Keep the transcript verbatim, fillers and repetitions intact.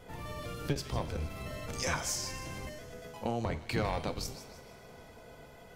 Fist pumping. Yes! Oh my god, that was...